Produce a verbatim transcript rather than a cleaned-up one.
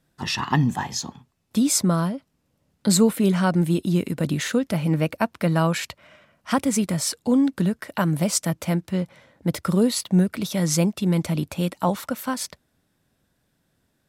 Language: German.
Anweisung. Diesmal, so viel haben wir ihr über die Schulter hinweg abgelauscht, hatte sie das Unglück am Vestatempel mit größtmöglicher Sentimentalität aufgefasst